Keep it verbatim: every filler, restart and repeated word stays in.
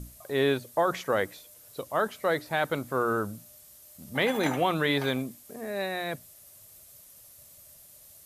is arc strikes. So arc strikes happen for mainly one reason. Eh,